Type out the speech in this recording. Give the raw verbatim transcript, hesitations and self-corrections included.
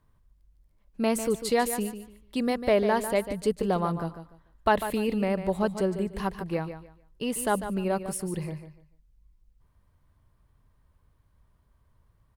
ਮੈਂ ਸੋਚਿਆ ਸੀ ਕੀ ਮੈਂ ਪਹਿਲਾ ਸੈੱਟ ਜਿੱਤ ਲਵਾਂਗਾ ਪਰ ਫਿਰ ਮੈਂ ਬਹੁਤ ਜਲਦੀ ਥੱਕ ਗਿਆ। ਇਹ ਸਭ ਮੇਰਾ ਕਸੂਰ ਹੈ।